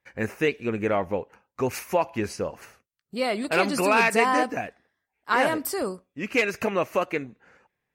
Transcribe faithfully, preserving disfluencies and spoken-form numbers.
and think you're going to get our vote. Go fuck yourself. Yeah, you can't just do a dab. And I'm glad they did that. I yeah. am too. You can't just come to fucking